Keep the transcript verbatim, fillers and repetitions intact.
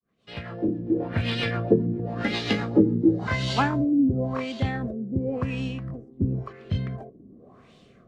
Winding your way down a big